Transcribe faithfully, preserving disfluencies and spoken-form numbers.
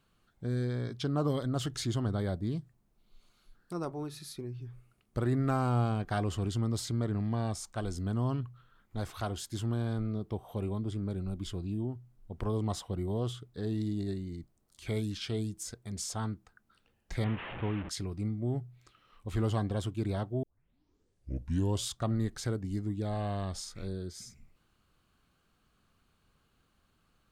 Ε, και να, το, να σου εξηγήσω μετά γιατί. Να τα πούμε στη συνέχεια. Πριν να καλωσορίσουμε τον σημερινό μας καλεσμένο, να ευχαριστήσουμε τον χορηγό του σημερινού επεισοδίου. Ο πρώτος μας χορηγός, η K-Shades and Sand Tent του Υψηλοτύμπου, ο φίλος ο Ανδρέας ο Κυριάκου, ο οποίος κάνει εξαιρετική δουλειά ε,